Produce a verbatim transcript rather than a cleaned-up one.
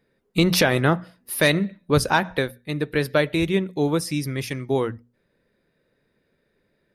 In China, Fenn was active in the Presbyterian Overseas Mission Board.